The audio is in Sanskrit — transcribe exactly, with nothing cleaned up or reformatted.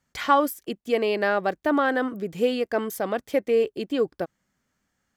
हाउस् इत्यनेन वर्तमानं विधेयकं समर्थ्यते इति उक्तम्।